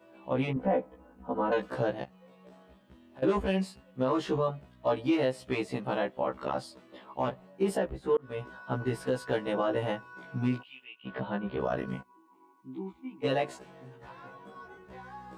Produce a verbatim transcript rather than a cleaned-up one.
और ये इनफैक्ट हमारा घर है। हेलो फ्रेंड्स, मैं हूं शुभम और ये है स्पेस इंफ्रारेड पॉडकास्ट। और इस एपिसोड में हम डिस्कस करने वाले हैं मिल्की वे की कहानी के बारे में। दूसरी गैलेक्सी